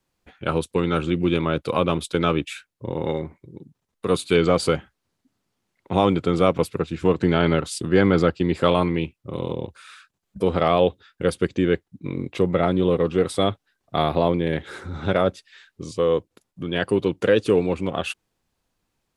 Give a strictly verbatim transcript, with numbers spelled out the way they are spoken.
ja ho spomínam vždy budem, a je to Adam Stenavič. O, proste zase, hlavne ten zápas proti forty-niners, vieme, s akými chalanmi o, to hral, respektíve čo bránilo Rodgersa, a hlavne hrať s nejakou tou treťou, možno až